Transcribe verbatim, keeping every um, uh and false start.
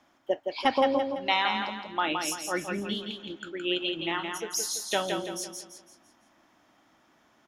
The, the pebble mound mice are unique in creating mounds of stones.